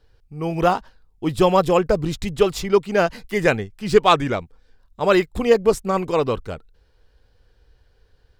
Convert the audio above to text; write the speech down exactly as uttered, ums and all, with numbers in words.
নোংরা! ওই জমা জলটা বৃষ্টির জল ছিল কিনা কে জানে, কিসে পা দিলাম! আমার এক্ষুণি একবার স্নান করা দরকার।